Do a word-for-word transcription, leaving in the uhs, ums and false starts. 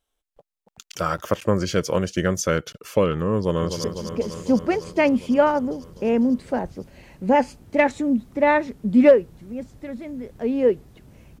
Da quatscht man sich jetzt auch nicht die ganze Zeit voll, ne? Sondern es ist, se eu penso que está enfiado, é muito fácil. Vá-se, traz-se um de trás direito, vê-se trazendo a oito.